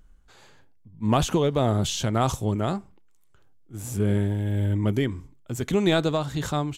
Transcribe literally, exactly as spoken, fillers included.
מה שקורה בשנה האחרונה, זה מדהים. אז זה כאילו נהיה הדבר הכי חם